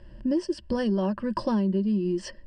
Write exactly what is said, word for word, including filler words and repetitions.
Missus Blaylock reclined at ease.